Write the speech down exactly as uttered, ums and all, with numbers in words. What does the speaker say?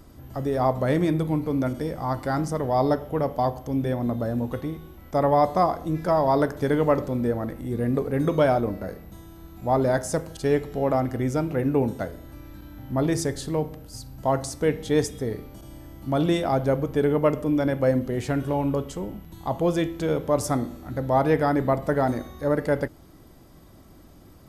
అది ఆ భయం ఎందుకు ఉంటుందంటే ఆ క్యాన్సర్ వాళ్ళకు కూడా పాకుతుందేమన్న భయం ఒకటి, తర్వాత ఇంకా వాళ్ళకి తిరగబడుతుందేమని ఈ రెండు రెండు భయాలు ఉంటాయి. వాళ్ళు యాక్సెప్ట్ చేయకపోవడానికి రీజన్ రెండు ఉంటాయి. మళ్ళీ సెక్స్లో పార్టిసిపేట్ చేస్తే మళ్ళీ ఆ జబ్బు తిరగబడుతుందనే భయం పేషెంట్లో ఉండొచ్చు. అపోజిట్ పర్సన్ అంటే భార్య కానీ భర్త కానీ ఎవరికైతే